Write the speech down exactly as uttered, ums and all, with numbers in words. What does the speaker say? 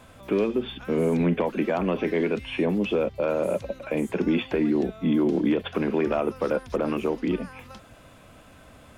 todos, muito obrigado. Nós é que agradecemos a, a, a entrevista e, o, e, o, e a disponibilidade para, para nos ouvirem.